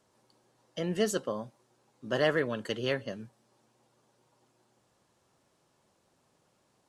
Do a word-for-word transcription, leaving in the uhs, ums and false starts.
Invisible, but everyone could hear him.